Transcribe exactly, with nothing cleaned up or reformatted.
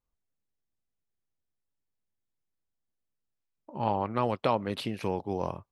哦，那我倒没听说过啊。